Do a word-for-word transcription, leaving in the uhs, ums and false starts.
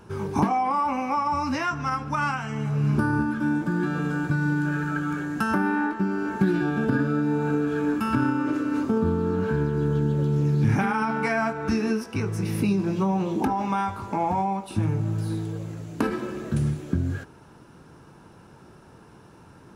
Oh, there's my wine. I got this guilty feeling on all my conscience.